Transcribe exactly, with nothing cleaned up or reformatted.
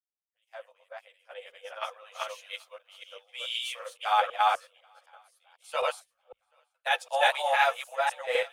heavily vetted cutting edge. It's not really showcased what be the lead sort of guy. So that's all we have for today.